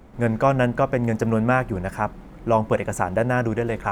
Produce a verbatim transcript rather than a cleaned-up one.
เงินก้อนนั้นก็เป็นเงินจำนวนมากอยู่นะครับลองเปิดเอกสารด้านหน้าดูได้เลยครับ